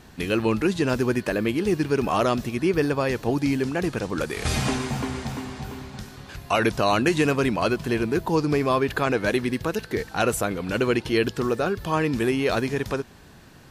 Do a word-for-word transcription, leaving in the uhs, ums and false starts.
நிகழ்வொன்று ஜனாதிபதி தலைமையில் எதிர்வரும் ஆறாம் தேதி வெள்ளவாய பகுதியிலும் நடைபெறவுள்ளது. அடுத்த ஆண்டு ஜனவரி மாதத்திலிருந்து கோதுமை மாவிற்கான வரி விதிப்பதற்கு அரசாங்கம் நடவடிக்கை எடுத்துள்ளதால் பாலின் விலையை அதிகரிப்பது